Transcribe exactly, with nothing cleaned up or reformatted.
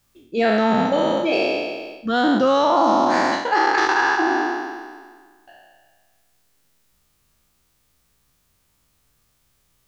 Eu não mandei. Mandou!